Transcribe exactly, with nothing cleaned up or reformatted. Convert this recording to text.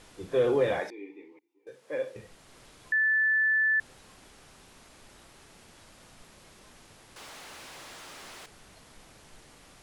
你对未来就有点危险。